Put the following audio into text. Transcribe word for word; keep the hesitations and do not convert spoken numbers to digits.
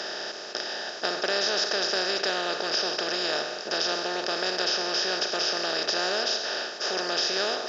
Empreses que es dediquen a la consultoria, desenvolupament de solucions personalitzades, formació